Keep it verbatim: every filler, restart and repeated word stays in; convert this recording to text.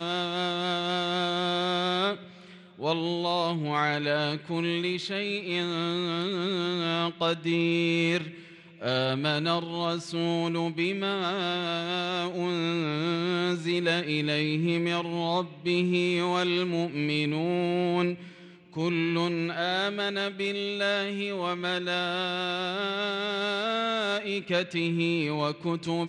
والله على كل شيء قدير. آمن الرسول بما أنزل إليه من ربه والمؤمنون كل آمن بالله وملائكته وكتبه